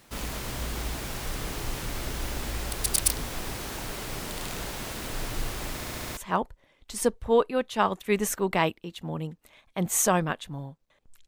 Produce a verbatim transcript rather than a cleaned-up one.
Help to support your child through the school gate each morning, and so much more.